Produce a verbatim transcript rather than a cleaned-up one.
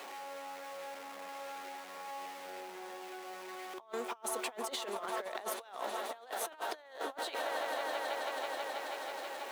on past the transition marker as well. Now let's set up the logic.